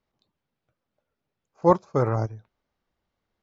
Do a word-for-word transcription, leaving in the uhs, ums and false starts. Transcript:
форд феррари